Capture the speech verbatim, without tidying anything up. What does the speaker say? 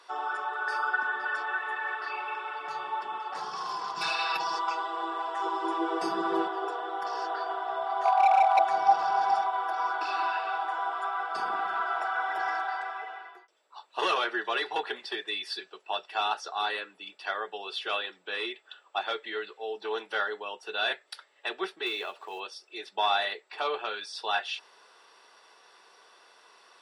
Hello everybody, welcome to the Super Podcast. I am the terrible Australian Bede. I hope you're all doing very well today. And with me, of course, is my co-host slash